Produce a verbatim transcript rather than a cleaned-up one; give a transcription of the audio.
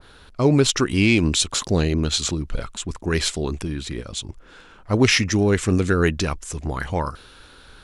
"Oh, Mister Eames," exclaimed Missus Lupex with graceful enthusiasm, "I wish you joy from the very depth of my heart."